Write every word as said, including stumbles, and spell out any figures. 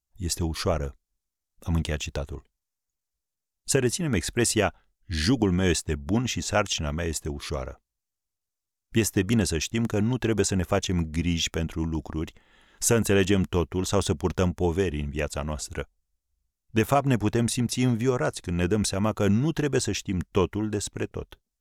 este ușoară. Am încheiat citatul. Să reținem expresia jugul meu este bun și sarcina mea este ușoară. Este bine să știm că nu trebuie să ne facem griji pentru lucruri, să înțelegem totul sau să purtăm poveri în viața noastră. De fapt, ne putem simți înviorați când ne dăm seama că nu trebuie să știm totul despre tot.